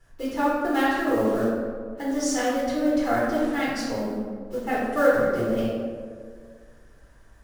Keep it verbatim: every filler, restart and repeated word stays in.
They talked the matter over and decided to return to Frank's home without further delay.